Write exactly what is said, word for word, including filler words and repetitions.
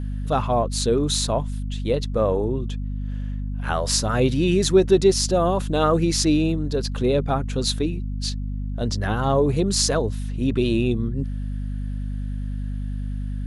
of a heart so soft yet bold. Alcides with the distaff now he seemed at Cleopatra's feet, and now himself he beamed.